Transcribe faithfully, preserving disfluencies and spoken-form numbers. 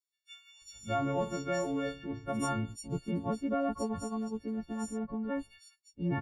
והאמירות הזה הוא איזשהו סמן, רוצים עוד סיבה לעקוב אחר המרוצים לשנת ולקונגרס? הנה,